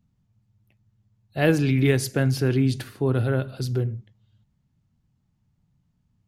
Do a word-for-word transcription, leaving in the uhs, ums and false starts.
As Lydia Spencer reached for her husband.